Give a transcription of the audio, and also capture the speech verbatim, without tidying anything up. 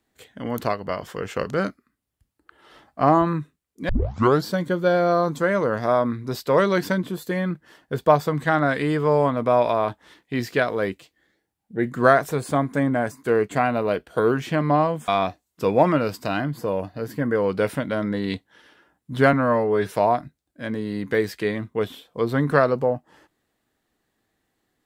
and we'll talk about it for a short bit. Um, yeah. What do you think of the uh, trailer? Um, the story looks interesting. It's about some kind of evil and about uh, he's got like regrets or something that they're trying to like purge him of. Uh, it's a woman this time, so it's gonna be a little different than the general we fought in the base game, which was incredible.